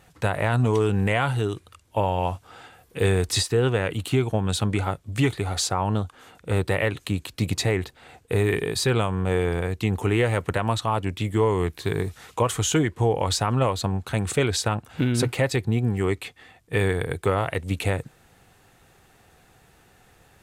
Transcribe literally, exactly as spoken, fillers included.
Der er noget nærhed og øh, tilstedeværelse i kirkerummet, som vi har virkelig har savnet, øh, da alt gik digitalt. Øh, selvom øh, dine kolleger her på Danmarks Radio, de gjorde jo et øh, godt forsøg på at samle os omkring fællessang, mm. så kan teknikken jo ikke øh, gøre, at vi kan